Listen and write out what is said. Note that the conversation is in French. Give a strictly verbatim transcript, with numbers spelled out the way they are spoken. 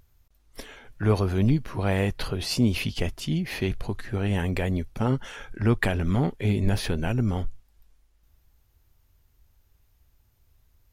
Le revenu pourrait être significatif et procurer un gagne-pain localement et nationalement.